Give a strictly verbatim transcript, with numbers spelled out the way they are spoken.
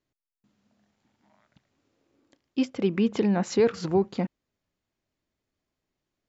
истребитель на сверхзвуке